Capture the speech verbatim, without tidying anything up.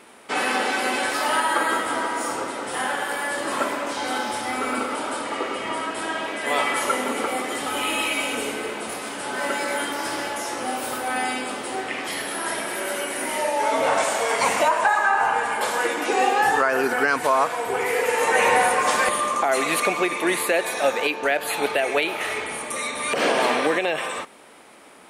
Grandpa. Alright, we just completed three sets of eight reps with that weight. Um, we're gonna